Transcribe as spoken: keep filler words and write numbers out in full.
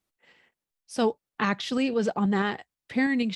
So actually, it was on that parenting